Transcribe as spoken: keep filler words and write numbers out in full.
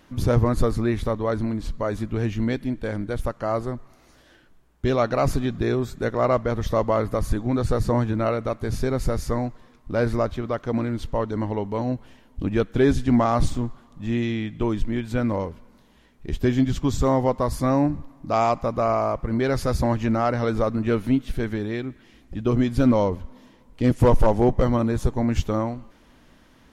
observância às leis estaduais e municipais e do regimento interno desta Casa, pela graça de Deus, declaro abertos os trabalhos da segunda sessão ordinária da terceira sessão legislativa da Câmara Municipal de Emerson-Lobão, no dia treze de março de dois mil e dezenove. Esteja em discussão a votação da ata da primeira sessão ordinária, realizada no dia vinte de fevereiro de dois mil e dezenove. Quem for a favor, permaneça como estão.